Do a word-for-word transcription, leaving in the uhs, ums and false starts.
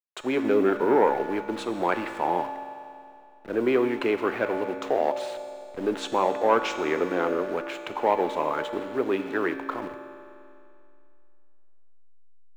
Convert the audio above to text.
We have known an Earl, we have been so mighty fond. And Amelia gave her head a little toss, and then smiled archly in a manner which, to Cradell's eyes, was really very becoming.